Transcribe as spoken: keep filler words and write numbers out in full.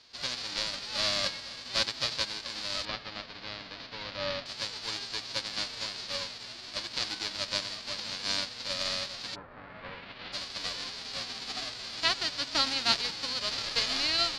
Todd just told me about your cool little spin move.